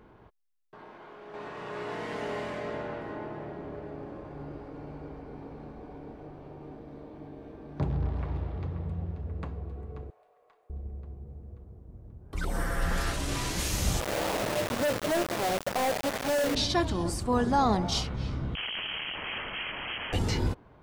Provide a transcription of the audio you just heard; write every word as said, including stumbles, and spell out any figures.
Shuttles for launch.